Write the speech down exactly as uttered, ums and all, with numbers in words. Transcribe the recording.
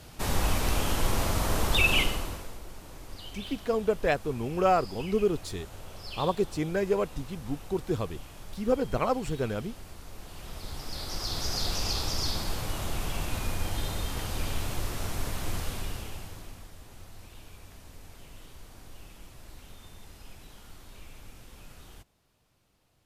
Ticket কাউন্টারটা এত নোংরা আর গন্ধ বেরোচ্ছে। আমাকে চেন্নাই যাওয়ার টিকিট বুক করতে হবে, কিভাবে দাঁড়াবো সেখানে আমি?